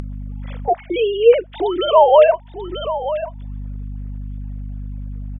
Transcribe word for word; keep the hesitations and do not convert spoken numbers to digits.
혹시 일 부끄러워요? 부끄러워요?